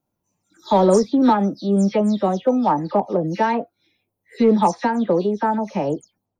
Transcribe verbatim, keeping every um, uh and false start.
何老師問：現正在中環國倫街，勸學生早啲返屋企。